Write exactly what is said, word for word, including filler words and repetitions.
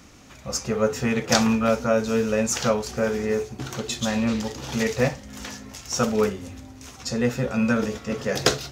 उसके बाद फिर कैमरा का जो लेंस का उसका ये कुछ मैनुअल बुकलेट है, सब वही है। चलिए फिर अंदर देखते हैं क्या है।